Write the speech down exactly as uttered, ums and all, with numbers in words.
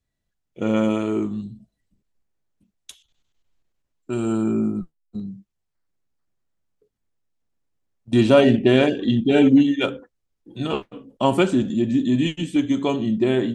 Euh, euh, Déjà, Inter, Inter, lui, il a- non, en fait, c'est- il dit, il dit juste que comme Inter,